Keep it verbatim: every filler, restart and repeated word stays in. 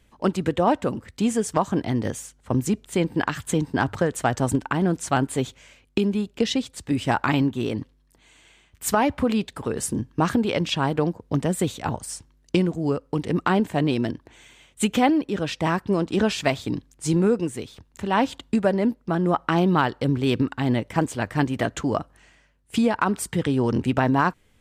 Und die Bedeutung dieses Wochenendes vom siebzehnten, achtzehnten April zweitausendeinundzwanzig in die Geschichtsbücher eingehen. Zwei Politgrößen machen die Entscheidung unter sich aus, in Ruhe und im Einvernehmen. Sie kennen ihre Stärken und ihre Schwächen. Sie mögen sich. Vielleicht übernimmt man nur einmal im Leben eine Kanzlerkandidatur. Vier Amtsperioden wie bei Merkel